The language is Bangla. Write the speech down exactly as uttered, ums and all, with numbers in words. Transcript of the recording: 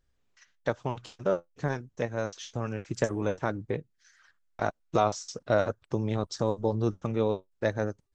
একটা ফোন কিনে দাও, এখানে দেখা যাচ্ছে সব ধরনের ফিচার গুলো থাকবে। প্লাস তুমি হচ্ছে ওর বন্ধুর সঙ্গে ও দেখা যাচ্ছে